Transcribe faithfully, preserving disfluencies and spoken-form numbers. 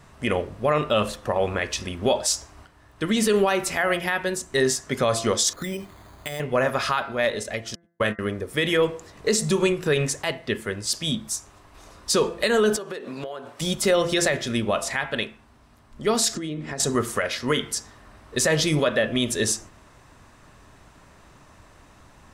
you know, what on earth the problem actually was. The reason why tearing happens is because your screen and whatever hardware is actually rendering the video is doing things at different speeds. So in a little bit more detail, here's actually what's happening. Your screen has a refresh rate. Essentially what that means is